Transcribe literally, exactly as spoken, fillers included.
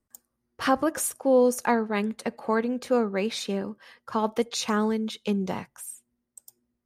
Public schools are ranked according to a ratio called the Challenge Index.